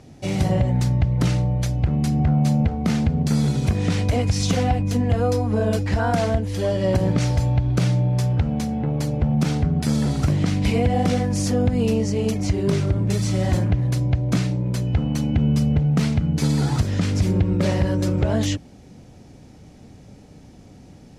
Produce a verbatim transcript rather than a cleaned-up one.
Extracting overconfidence, hidden so easy to pretend. Too bad the rush